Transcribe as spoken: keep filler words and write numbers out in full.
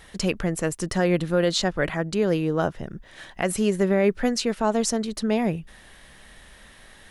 Take, princess, to tell your devoted shepherd how dearly you love him, as he is the very prince your father sent you to marry."